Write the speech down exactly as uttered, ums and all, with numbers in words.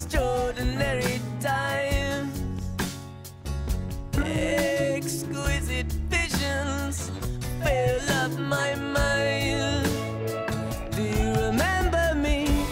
Extraordinary times, exquisite visions fill up my mind.